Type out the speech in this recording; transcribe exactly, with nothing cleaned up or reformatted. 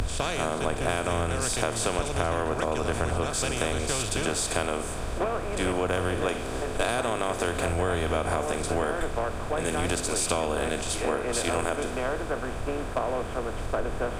uh, like add-ons have so much power with all the different hooks and things to just kind of do whatever, like the add-on author can worry about how things work, and then you just install it and it just works. You don't have to